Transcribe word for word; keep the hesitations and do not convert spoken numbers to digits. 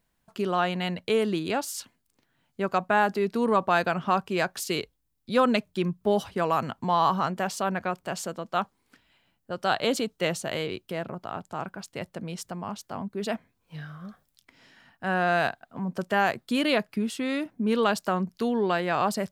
irakilainen Elias, joka päätyy turvapaikanhakijaksi jonnekin Pohjolan maahan. Tässä ainakaan tässä tota, tota esitteessä ei kerrota tarkasti, että mistä maasta on kyse. Joo. Ö, mutta tämä kirja kysyy, millaista on tulla ja asettua